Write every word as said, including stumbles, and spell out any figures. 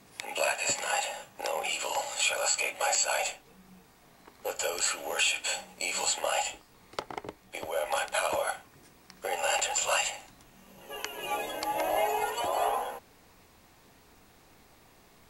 In blackest night, no evil shall escape my sight. Let those who worship evil's might beware my power, Green Lantern's light.